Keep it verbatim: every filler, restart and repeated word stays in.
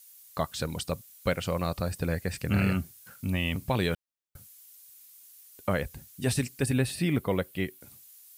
kaksi semmoista persoonaa taistelee keskenään. Mm, ja niin. Paljon. Ai et. Ja sitten sille Silkollekin